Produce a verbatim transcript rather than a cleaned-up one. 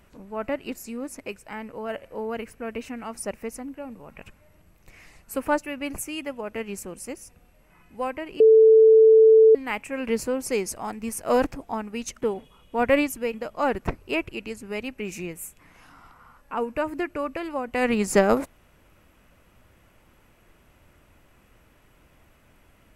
water, its use ex and over over exploitation of surface and groundwater. So first we will see the water resources. Water is natural resources on this earth, on which though water is very the earth, yet it is very precious. Out of the total water reserve,